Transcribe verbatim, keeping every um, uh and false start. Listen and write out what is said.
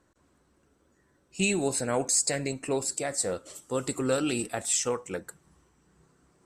He was an outstanding close catcher, particularly at short leg.